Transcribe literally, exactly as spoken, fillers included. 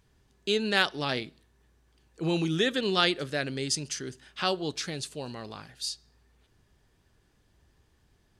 in that light, when we live in light of that amazing truth, how it will transform our lives.